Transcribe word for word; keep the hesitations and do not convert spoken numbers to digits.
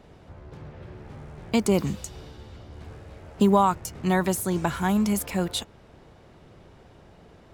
It didn't. He walked nervously behind his coach